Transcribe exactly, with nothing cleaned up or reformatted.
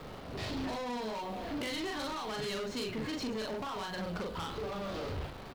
哦，感觉是很好玩的游戏，可是其实我爸玩的很可怕。